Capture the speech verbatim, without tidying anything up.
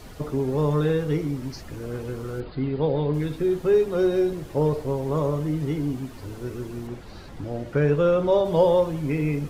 Courant les risques, la tyrannie suprême transforme la visite. Mon père m'a marié